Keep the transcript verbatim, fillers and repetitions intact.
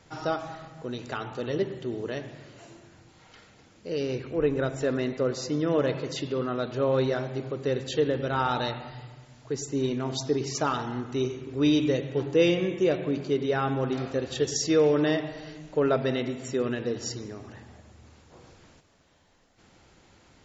con il canto e le letture, e un ringraziamento al Signore che ci dona la gioia di poter celebrare questi nostri santi, guide potenti a cui chiediamo l'intercessione con la benedizione del Signore.